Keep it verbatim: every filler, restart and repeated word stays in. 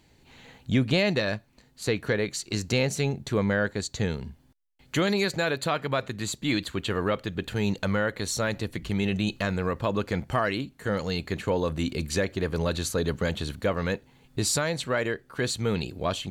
Uganda, say critics, is dancing to America's tune. Joining us now to talk about the disputes which have erupted between America's scientific community and the Republican Party, currently in control of the executive and legislative branches of government, is science writer Chris Mooney, Washington